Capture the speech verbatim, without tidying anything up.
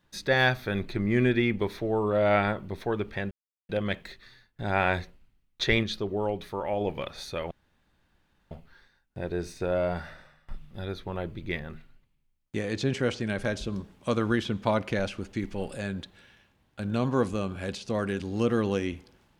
staff and community before uh, before the pandemic uh, changed the world for all of us. So that is uh, that is when I began. Yeah, it's interesting. I've had some other recent podcasts with people, and a number of them had started literally